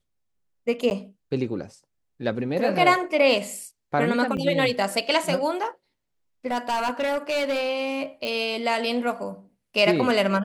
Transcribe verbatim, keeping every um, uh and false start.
¿De qué? Películas. La primera Creo que era... eran tres, Para pero no mí me acuerdo bien también. ahorita. Sé que la No, segunda trataba, creo que, de eh, el alien rojo, que era como el sí, hermano